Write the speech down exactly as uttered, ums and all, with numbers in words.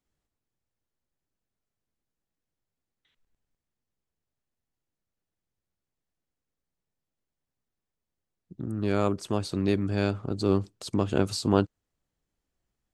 Ja, aber das mache ich so nebenher. Also, das mache ich einfach so mal.